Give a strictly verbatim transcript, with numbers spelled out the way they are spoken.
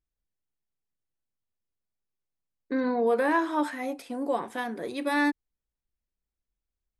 嗯，我的爱好还挺广泛的，一般